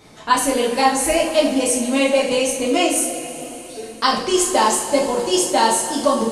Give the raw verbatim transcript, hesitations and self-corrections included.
A celebrarse el diecinueve de este mes, artistas, deportistas y conductores